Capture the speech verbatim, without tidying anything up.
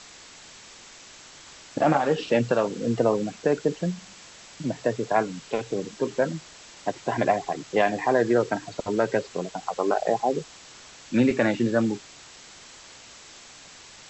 لا معلش، انت لو انت لو محتاج ترسم، محتاج تتعلم، محتاج تبقى دكتور فعلا، هتستحمل اي حاجه. يعني الحلقه دي لو كان حصل لها كسر ولا كان حصل لها اي حاجه، مين اللي كان هيشيل ذنبه؟